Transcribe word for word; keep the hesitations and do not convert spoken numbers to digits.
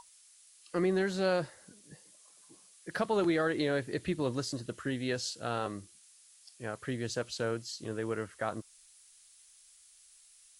I mean, there's a, a couple that we already, you know, if, if people have listened to the previous, um, you know, previous episodes, you know, they would have gotten